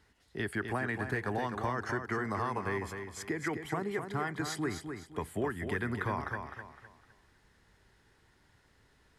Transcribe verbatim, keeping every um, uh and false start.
If you're planning to take a long car trip during the holidays, schedule plenty of time to sleep before you get in the car.